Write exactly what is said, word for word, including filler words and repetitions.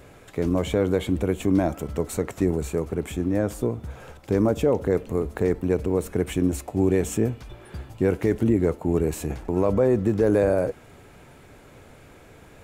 Kai nuo šešiasdešimt trečių metų toks aktyvus jau krepšinė esu, tai mačiau, kaip, kaip Lietuvos krepšinis kūrėsi ir kaip lyga kūrėsi. Labai didelė